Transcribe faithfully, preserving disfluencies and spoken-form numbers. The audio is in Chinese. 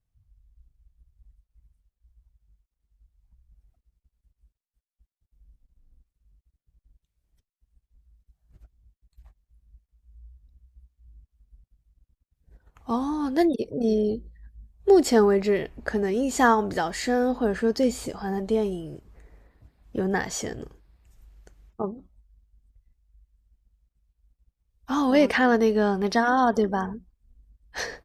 哦，那你你目前为止可能印象比较深，或者说最喜欢的电影有哪些呢？哦，哦，我也看了那个哪吒二，对吧？